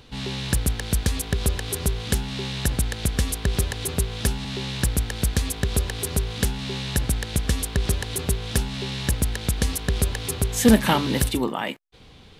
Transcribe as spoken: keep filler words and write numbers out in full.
So comment if you would like.